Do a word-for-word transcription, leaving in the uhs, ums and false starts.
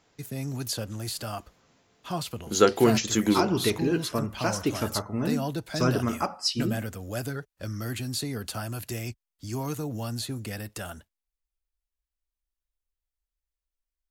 Everything would suddenly stop. Hospitals, factories, Aludeckel von Plastikverpackungen sollte man abziehen. No matter the weather, emergency or time of day, you're the ones who get it done.